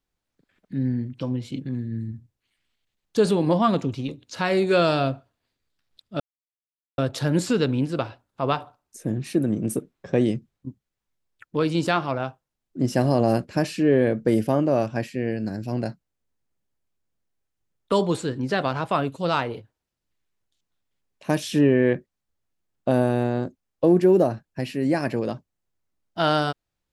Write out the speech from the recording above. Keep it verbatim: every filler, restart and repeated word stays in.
嗯，东西，嗯，这是我们换个主题，猜一个呃城市的名字吧，好吧？城市的名字可以。我已经想好了，你想好了，它是北方的还是南方的？都不是，你再把它范围扩大一点。它是呃欧洲的还是亚洲的？呃。